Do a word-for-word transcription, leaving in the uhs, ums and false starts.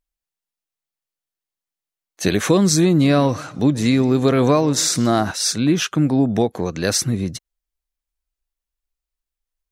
Телефон звенел, будил и вырывал из сна, слишком глубокого для сновидений.